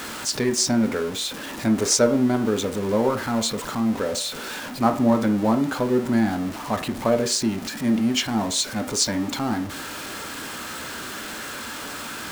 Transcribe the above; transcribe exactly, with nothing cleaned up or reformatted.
States senators and the seven members of the lower house of Congress, not more than one colored man occupied a seat in each house at the same time.